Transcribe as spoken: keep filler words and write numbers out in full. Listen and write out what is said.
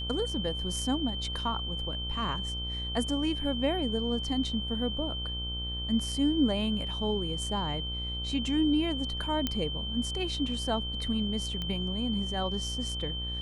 Elizabeth was so much caught with what passed as to leave her very little attention for her book, and soon laying it wholly aside, she drew near the card table and stationed herself between Mister Bingley and his eldest sister,